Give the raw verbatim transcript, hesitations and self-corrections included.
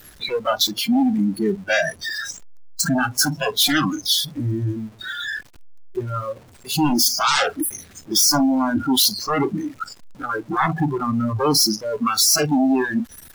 care about your community and give back. And I took that challenge, and you know, he inspired me. There's someone who supported me. Like, a lot of people don't know this, is that my second year in